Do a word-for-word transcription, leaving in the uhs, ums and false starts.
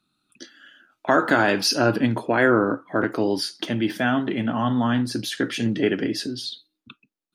Archives of Enquirer articles can be found in online subscription databases.